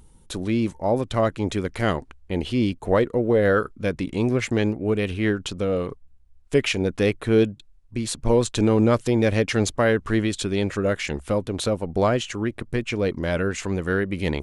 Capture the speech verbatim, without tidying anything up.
to leave all the talking to the Count, and he, quite aware that the Englishmen would adhere to the fiction that they could be supposed to know nothing that had transpired previous to the introduction, felt himself obliged to recapitulate matters from the very beginning.